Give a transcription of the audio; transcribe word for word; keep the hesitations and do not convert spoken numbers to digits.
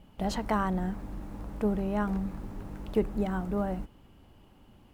ราชการนะดูหรือยังหยุดยาวด้วย